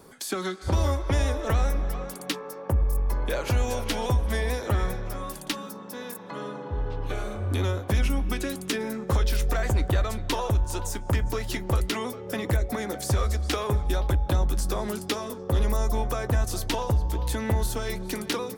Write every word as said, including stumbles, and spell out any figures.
Все как бумеранг. Я живу в двух мирах. Ненавижу быть один. Хочешь праздник, я дам повод. Зацепи плохих подруг, они как мы на все готовы. Я поднял под сто мультов, но не могу подняться с пола. Потянул своих кентов.